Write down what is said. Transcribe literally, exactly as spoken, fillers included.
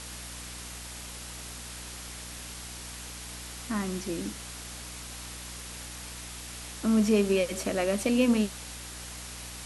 हाँ जी, मुझे भी अच्छा लगा। चलिए मिल